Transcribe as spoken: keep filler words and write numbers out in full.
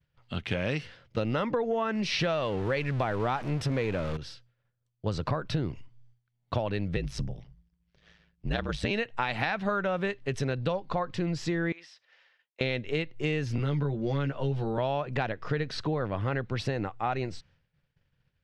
Okay. The number one show rated by Rotten Tomatoes was a cartoon called Invincible. Never seen it. I have heard of it. It's an adult cartoon series, and it is number one overall. It got a critic score of one hundred percent. The audience